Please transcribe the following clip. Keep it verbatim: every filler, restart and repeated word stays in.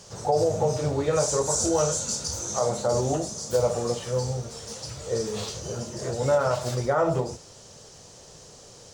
cómo contribuían las tropas cubanas a la salud de la población, eh, en una, fumigando